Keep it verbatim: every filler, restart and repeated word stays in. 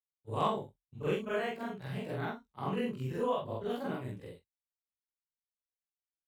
ᱳᱣᱟᱣ! ᱵᱟᱹᱧ ᱵᱟᱰᱟᱭ ᱠᱟᱱ ᱛᱟᱦᱮᱸ ᱠᱟᱱᱟ ᱟᱢᱨᱮᱱ ᱜᱤᱫᱽᱨᱟᱹᱣᱟᱜ ᱵᱟᱯᱞᱟ ᱠᱟᱱᱟ ᱢᱮᱱᱛᱮ ᱾